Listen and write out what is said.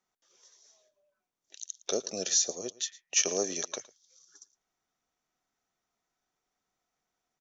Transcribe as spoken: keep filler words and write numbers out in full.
как нарисовать человека